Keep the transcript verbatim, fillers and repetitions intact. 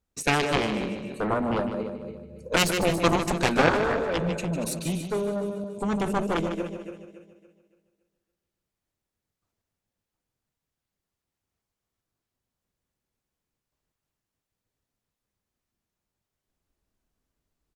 Estaba en Colombia. Es hace mucho calor, hay mucho mosquito. ¿Cómo te fue por allá?